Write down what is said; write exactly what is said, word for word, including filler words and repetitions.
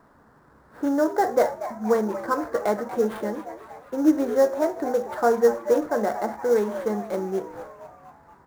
He noted that when it comes to education, individuals tend to make choices based on their aspirations and needs.